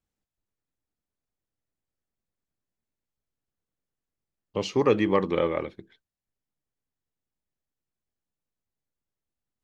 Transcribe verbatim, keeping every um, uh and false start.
مشهورة دي برضو أوي على فكرة.